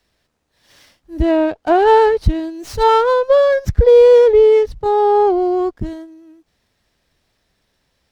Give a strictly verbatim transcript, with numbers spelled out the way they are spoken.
Their urgent summons clearly spoken,